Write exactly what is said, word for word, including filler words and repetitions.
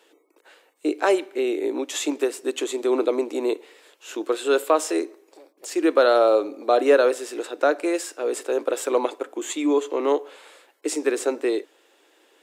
Eh, hay eh, muchos sintes, de hecho el Sinte uno también tiene su proceso de fase, sirve para variar a veces los ataques, a veces también para hacerlos más percusivos o no. Es interesante